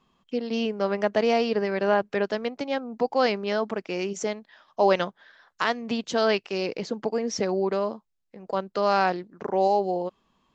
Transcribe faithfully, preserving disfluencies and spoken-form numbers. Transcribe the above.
Qué lindo, me encantaría ir, de verdad, pero también tenía un poco de miedo porque dicen, o bueno, han dicho de que es un poco inseguro en cuanto al robo.